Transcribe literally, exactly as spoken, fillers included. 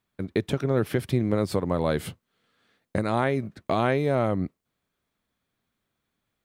and it took another fifteen minutes out of my life. And I, I, um,